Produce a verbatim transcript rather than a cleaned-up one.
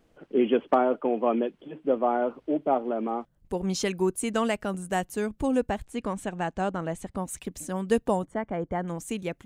Et j'espère qu'on va mettre plus de verre au Parlement. Pour Michel Gauthier, dont la candidature pour le Parti conservateur dans la circonscription de Pontiac a été annoncée il y a plus